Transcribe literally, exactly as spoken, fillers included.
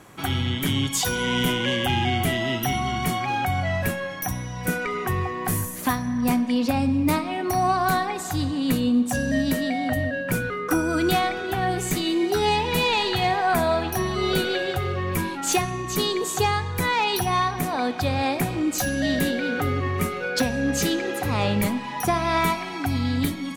一起放羊的人儿磨心机，姑娘有心也有意，相亲相爱要真情，真情才能在